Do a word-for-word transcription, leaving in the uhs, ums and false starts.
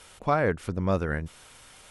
required for the mother and